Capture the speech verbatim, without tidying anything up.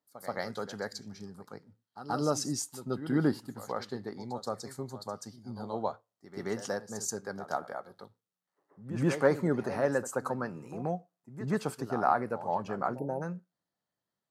Verein Deutsche Werkzeugmaschinenfabriken. Anlass ist natürlich die bevorstehende E M O zwanzig fünfundzwanzig in Hannover, die Weltleitmesse der Metallbearbeitung. Wir sprechen über die Highlights der kommenden E M O, die wirtschaftliche Lage der Branche im Allgemeinen,